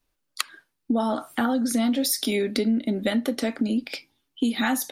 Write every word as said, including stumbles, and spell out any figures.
While Alexandrescu didn't invent the technique, he has